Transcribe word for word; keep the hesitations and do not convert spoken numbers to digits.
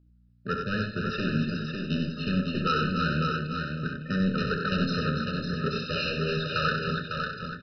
Replace the T into those moments with any of the consonants of the Star Wars characters.